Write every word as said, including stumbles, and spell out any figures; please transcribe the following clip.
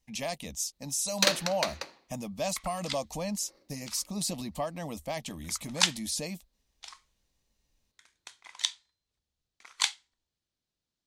jackets, and so much more. And the best part about Quince, they exclusively partner with factories committed to safe,